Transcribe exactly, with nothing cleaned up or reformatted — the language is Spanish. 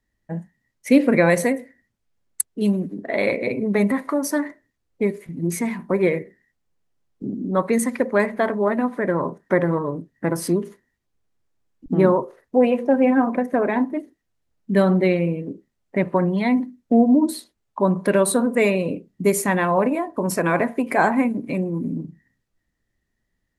Sí, porque a veces in- eh, inventas cosas que dices, oye, no piensas que puede estar bueno, pero, pero, pero sí. Mm. Yo fui estos días a un restaurante donde te ponían hummus con trozos de, de zanahoria, con zanahorias picadas en, en,